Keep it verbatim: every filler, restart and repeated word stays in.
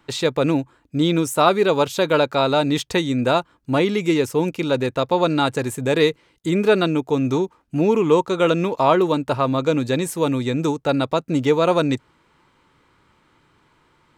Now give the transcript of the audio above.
ಕಶ್ಯಪನು ನೀನು ಸಾವಿರ ವರ್ಷಗಳ ಕಾಲ ನಿಷ್ಠೆಯಿಂದ ಮೈಲಿಗೆಯ ಸೋಂಕಿಲ್ಲದೆ ತಪವನ್ನಾಚರಿಸಿದರೆ ಇಂದ್ರನನ್ನು ಕೊಂದು ಮೂರು ಲೋಕಗಳನ್ನೂ ಆಳುವಂತಹ ಮಗನು ಜನಿಸುವನು ಎಂದು ತನ್ನ ಪತ್ನಿಗೆ ವರವನ್ನಿತ್ತನು.